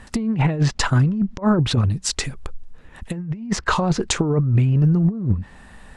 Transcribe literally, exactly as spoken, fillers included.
sting has tiny barbs on its tip, and these cause it to remain in the wound.